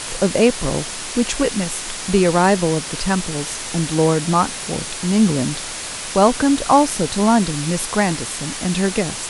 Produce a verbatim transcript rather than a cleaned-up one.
fifth of April, which witnessed the arrival of the Temples and Lord Montfort in England, welcomed also to London Miss Grandison and her guests.